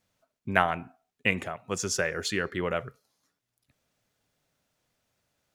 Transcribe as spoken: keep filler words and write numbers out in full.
non-income, let's just say, or C R P, whatever.